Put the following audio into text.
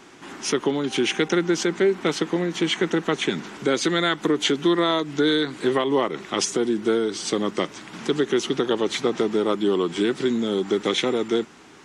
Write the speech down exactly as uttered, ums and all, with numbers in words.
să comunice și către D S P, dar să comunice și către pacient. De asemenea, procedura de evaluare a stării de sănătate. Trebuie crescută capacitatea de radiologie prin detașarea de